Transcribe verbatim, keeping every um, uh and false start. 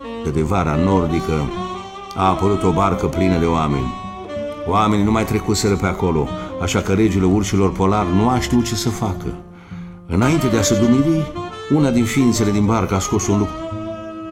că de vara nordică a apărut o barcă plină de oameni. Oamenii nu mai trecuseră pe acolo, așa că regele urșilor polari nu a știut ce să facă. Înainte de a se dumili, una din ființele din barcă a scos un lucru